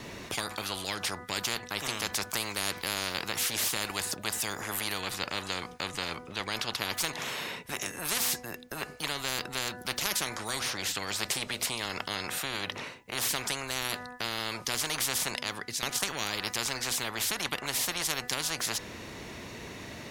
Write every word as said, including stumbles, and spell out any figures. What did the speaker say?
part of the larger budget. I think that's a thing that uh, that she said with with her, her veto of the of the of the, the rental tax. And th- this, th- you know, the, the, the tax on grocery stores, the T B T on, on food, is something that um, doesn't exist in every. It's not statewide. It doesn't exist in every city, but in the cities that it does exist.